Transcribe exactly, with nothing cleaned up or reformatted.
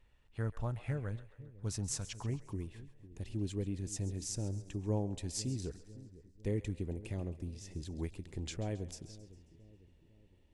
Hereupon Herod was in such great grief that he was ready to send his son to Rome to Caesar, there to give an account of these his wicked contrivances.